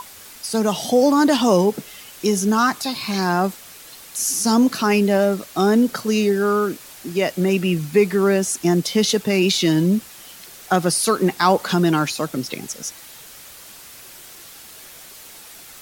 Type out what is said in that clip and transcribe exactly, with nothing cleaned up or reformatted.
So to hold on to hope is not to have some kind of unclear yet maybe vigorous anticipation of a certain outcome in our circumstances.